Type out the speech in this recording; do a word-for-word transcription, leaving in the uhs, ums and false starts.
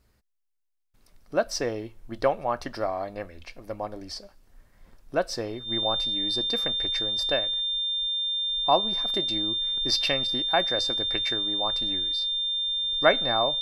Let's say we don't want to draw an image of the Mona Lisa. Let's say we want to use a different picture instead. All we have to do is change the address of the picture we want to use. Right now,